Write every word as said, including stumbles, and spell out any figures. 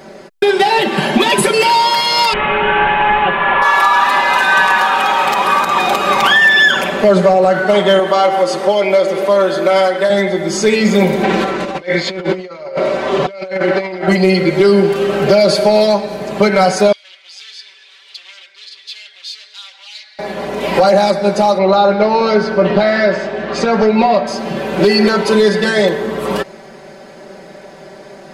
Make some noise! First of all, I'd like to thank everybody for supporting us the first nine games of the season, making sure that we uh, done everything that we need to do thus far, putting ourselves in a position to win a district championship outright. White House been talking a lot of noise for the past several months leading up to this game.